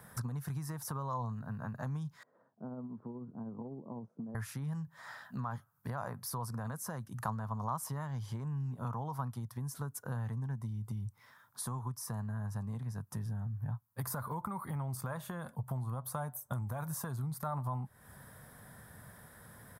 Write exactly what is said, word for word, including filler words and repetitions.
Als ik me niet vergis heeft ze wel al een, een, een Emmy um, voor haar rol als Mare Sheehan. Maar ja, zoals ik daarnet zei, ik, ik kan mij van de laatste jaren geen rollen van Kate Winslet uh, herinneren die... die zo goed zijn, uh, zijn neergezet. Dus, uh, ja. Ik zag ook nog in ons lijstje op onze website een derde seizoen staan van